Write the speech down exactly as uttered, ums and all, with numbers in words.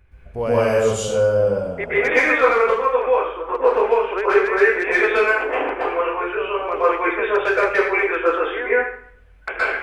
Pues... Eh... Υπηρεσίσανε με τον πρώτο φως. Το πρώτο φως υπηρεσίσανε, μας βοηθήσαν σε κάποια πολύ κρυστά σημεία.